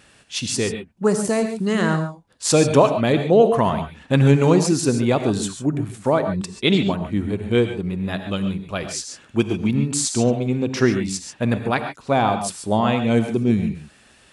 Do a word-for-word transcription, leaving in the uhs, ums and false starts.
She said, "We're safe now." So Dot made more crying, and her noises and the others would have frightened anyone who had heard them in that lonely place, with the wind storming in the trees and the black clouds flying over the moon.